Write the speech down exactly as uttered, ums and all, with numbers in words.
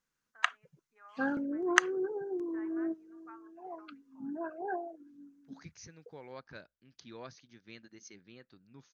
Por que que você não coloca um quiosque de venda desse evento no